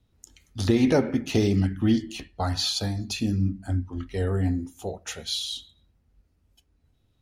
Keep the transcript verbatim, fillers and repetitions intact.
Later became a Greek, Byzantine and Bulgarian fortress.